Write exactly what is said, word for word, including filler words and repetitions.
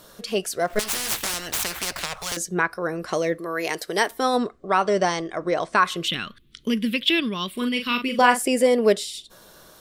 takes references from Sofia Coppola's macaroon-colored Marie Antoinette film rather than a real fashion show. Like the Victor and Rolf one they copied last season, which